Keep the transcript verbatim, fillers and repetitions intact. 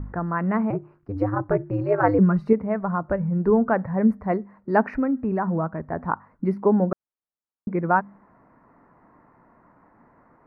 का मानना है कि जहाँ पर टीले वाली मस्जिद है वहाँ पर हिंदुओं का धर्म स्थल लक्ष्मण टीला हुआ करता था, जिसको मुगल गिरवा